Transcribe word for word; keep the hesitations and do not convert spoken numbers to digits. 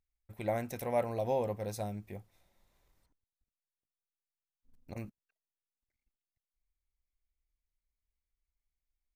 tranquillamente trovare un lavoro, per esempio. Non-